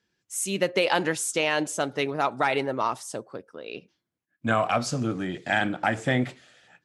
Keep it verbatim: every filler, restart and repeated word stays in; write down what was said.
see that they understand something without writing them off so quickly. No, absolutely. And I think